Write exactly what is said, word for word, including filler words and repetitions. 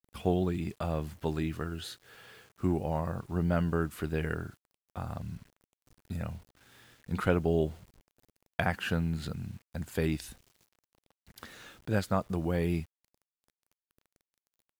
holy of believers who are remembered for their, um, you know, incredible actions and, and faith. But that's not the way